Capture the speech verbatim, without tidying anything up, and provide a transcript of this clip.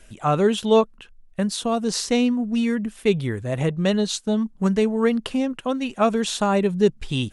The others looked and saw the same weird figure that had menaced them when they were encamped on the other side of the peak.